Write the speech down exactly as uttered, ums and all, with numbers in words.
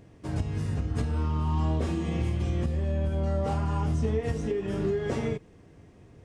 I'll be here, I tasted it.